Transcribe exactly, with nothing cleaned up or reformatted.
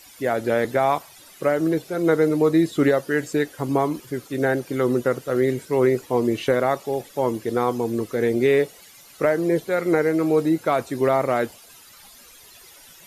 किया जाएगा। Prime minister Narendra Modi Suryapet से खम्मम उनसठ किलोमीटर तवील फ्लोरिंग कौमी शहरा को कौम के नाम ममनू करेंगे। प्राइम मिनिस्टर नरेंद्र मोदी काचीगुड़ा राज